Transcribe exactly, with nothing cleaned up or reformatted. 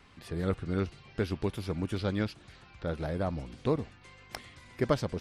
Serían los primeros presupuestos en muchos años tras la era Montoro. ¿Qué pasa? Pues